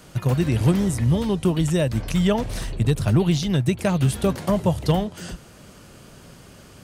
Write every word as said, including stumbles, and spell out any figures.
accorder des remises non autorisées à des clients et d'être à l'origine d'écarts de stock importants.